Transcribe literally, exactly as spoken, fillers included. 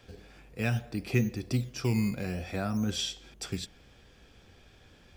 er det kendte diktum af Hermes Trismegistus.